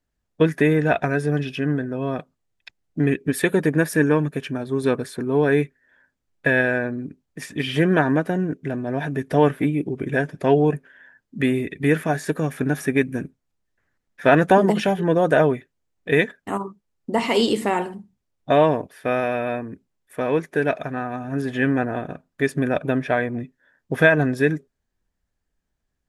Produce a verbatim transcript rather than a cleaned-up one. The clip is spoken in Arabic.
قلت ايه، لا انا لازم انزل جيم، اللي هو م- مش ثقتي بنفسي اللي هو ما كانتش مهزوزه، بس اللي هو ايه، آم، الجيم عامه لما الواحد بيتطور فيه وبيلاقي تطور، بي بيرفع الثقه في النفس جدا. فانا طبعا ما ده كنتش عارف حقيقي. الموضوع ده قوي. ايه. اه، ده حقيقي فعلا. اه ف فقلت لا انا هنزل جيم، انا جسمي لا ده مش عاجبني، وفعلا نزلت.